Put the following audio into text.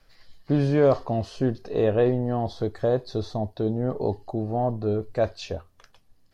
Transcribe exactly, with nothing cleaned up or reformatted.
Plusieurs consultes et réunions secrètes se sont tenues au couvent de Cachia.